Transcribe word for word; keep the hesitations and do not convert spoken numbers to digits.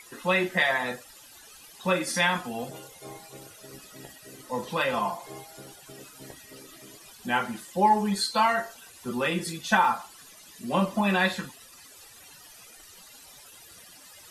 play pad, play sample, or play all. Now before we start the lazy chop, one point I should